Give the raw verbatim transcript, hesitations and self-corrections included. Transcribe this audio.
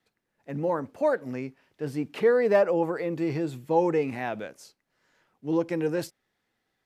And more importantly, does he carry that over into his voting habits? We'll look into this